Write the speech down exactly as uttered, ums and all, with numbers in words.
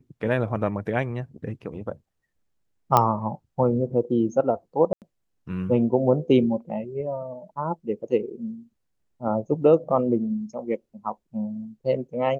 Cái này là hoàn toàn bằng tiếng Anh nhá, đấy kiểu như vậy. À, hồi như thế thì rất là tốt đấy. Ừ. Mình cũng muốn tìm một cái ờ, app để có thể ờ, giúp đỡ con mình trong việc học ừ, thêm tiếng Anh.